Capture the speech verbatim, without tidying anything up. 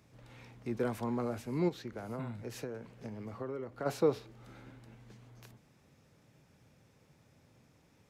y transformarlas en música, ¿no? Mm. Ese, en el mejor de los casos,